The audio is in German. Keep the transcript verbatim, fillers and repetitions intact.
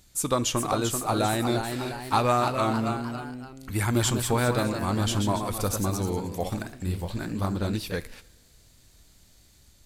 du dann schon alles schon alleine, alleine, aber, aber ähm, wir haben ja schon vorher, dann waren wir schon mal öfters mal so Wochenenden, nee, Wochenenden waren wir da nicht weg.